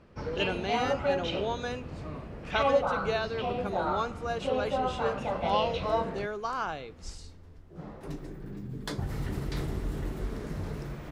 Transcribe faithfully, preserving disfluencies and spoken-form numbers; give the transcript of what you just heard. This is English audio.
that a man and a woman covenant together, become a one flesh relationship for all of their lives.